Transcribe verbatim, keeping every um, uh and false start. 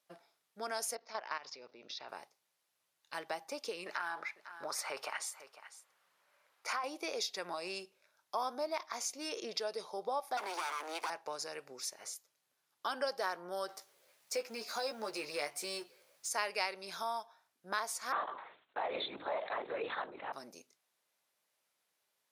مناسب تر ارزیابی می شود. البته که این امر مضحک است. تایید اجتماعی عامل اصلی ایجاد حباب و نگرانی در بازار بورس است. آن را در مد، تکنیک‌های مدیریتی، سرگرمی‌ها، مذهب و رژیم‌های غذایی هم می‌توان دید.